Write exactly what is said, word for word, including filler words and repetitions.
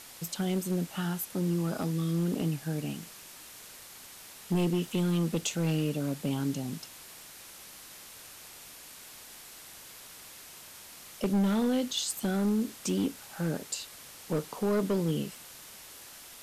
those times in the past when you were alone and hurting, maybe feeling betrayed or abandoned. Acknowledge some deep hurt or core belief